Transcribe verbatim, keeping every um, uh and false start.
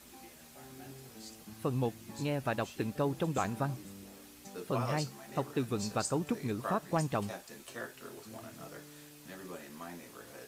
Phần một. Nghe và đọc từng câu trong đoạn văn. Phần hai. Học từ vựng và cấu trúc ngữ pháp quan trọng.